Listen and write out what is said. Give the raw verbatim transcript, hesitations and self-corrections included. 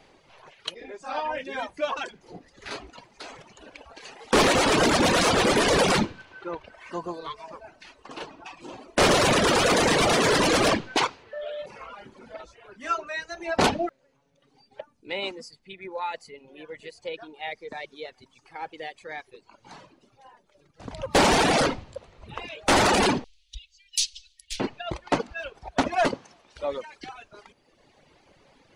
Get inside now. Inside. Go, go, go, go. Yo, man, let me have a water. Maine, this is P B Watson. We were just taking accurate I D F. Did you copy that traffic? Hey! Go, go.